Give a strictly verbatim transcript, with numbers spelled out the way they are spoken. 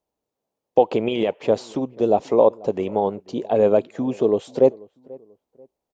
Poche miglia più a sud la flotta dei monti aveva chiuso lo stretto